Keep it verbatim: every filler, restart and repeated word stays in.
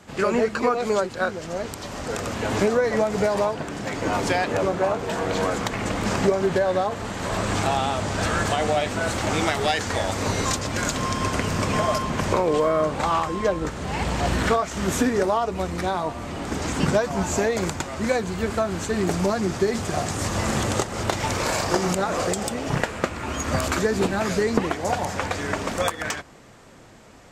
You don't so need to come up to me like that. Right? Hey Ray, you want to be bailed out? What's that? You want to bail? You want to be bailed out? Uh, my wife. I need my wife call. Oh wow. Wow, you guys are costing the city a lot of money now. That's insane. You guys are just on the city's money big time. Are you not thinking? You guys are not obeying the law.